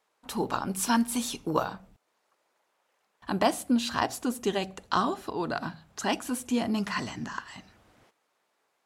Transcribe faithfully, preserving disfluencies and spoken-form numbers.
Oktober um zwanzig Uhr. Am besten schreibst du es direkt auf oder trägst es dir in den Kalender ein.